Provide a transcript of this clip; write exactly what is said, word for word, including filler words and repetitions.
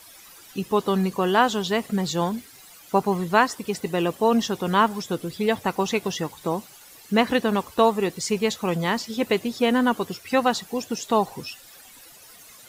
Υπό τον Νικολά Ζωζέφ Μεζόν, που αποβιβάστηκε στην Πελοπόννησο τον Αύγουστο του χίλια οκτακόσια είκοσι οκτώ, μέχρι τον Οκτώβριο της ίδιας χρονιάς είχε πετύχει έναν από τους πιο βασικούς του στόχους.